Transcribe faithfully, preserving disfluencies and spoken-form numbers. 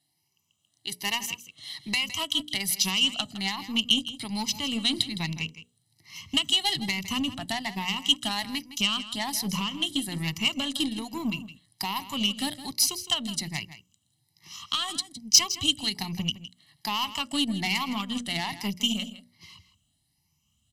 इस तरह से बेरथा की टेस्ट ड्राइव अपने आप में एक प्रमोशनल इवेंट भी बन गई। न केवल बेरथा ने पता लगाया कि कार में क्या क्या सुधारने की जरूरत है, बल्कि लोगों में कार को लेकर उत्सुकता भी जगाई। आज जब भी कोई कंपनी कार का कोई नया मॉडल तैयार करती है